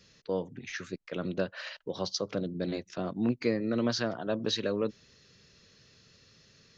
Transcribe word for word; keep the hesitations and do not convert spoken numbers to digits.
بيشوف الكلام ده، وخاصة البنات. فممكن إن أنا مثلا ألبس الأولاد